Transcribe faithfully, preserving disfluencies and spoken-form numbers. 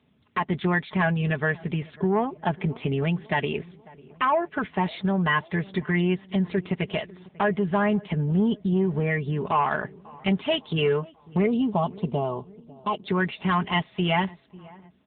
at the Georgetown University School of Continuing Studies. Our professional master's degrees and certificates are designed to meet you where you are and take you where you want to go. At Georgetown S C S,